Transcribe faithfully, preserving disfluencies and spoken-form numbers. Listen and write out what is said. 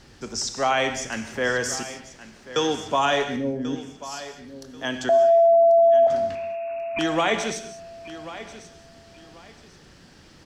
So the scribes and Pharisees, filled by no means, entered. Be righteous. Be righteous.